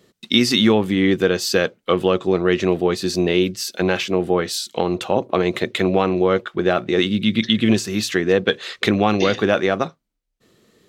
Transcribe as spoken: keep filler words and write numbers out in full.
Is it your view that a set of local and regional voices needs a national voice on top? I mean, can, can one work without the other? You, you, you've given us the history there, but can one work without the other?